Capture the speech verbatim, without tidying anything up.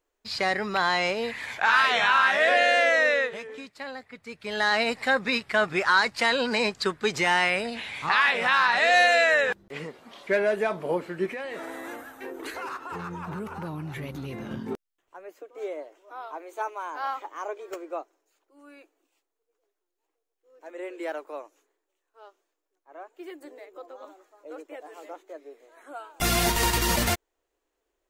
शर्माए आए आए की छलक दिखलाए कभी कभी आ चलने चुप जाए हाय हाय चला जा भोसड़ी के ब्रुक बॉन्ड रेड लेबल আমি ছুটি আমি সামা আরো কি কবি ক তুই আমি রেন্ডি আরো ক হ্যাঁ আরো কিসের জন্য কত ক দশ টাকা দশ টাকা দিবি হ্যাঁ